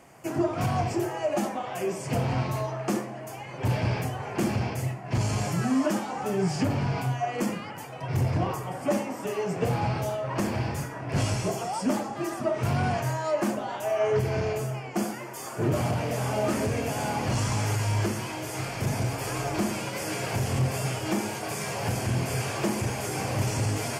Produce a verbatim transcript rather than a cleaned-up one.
Portrait of my skull. Mouth is dry, my face is numb. What's up is my fire.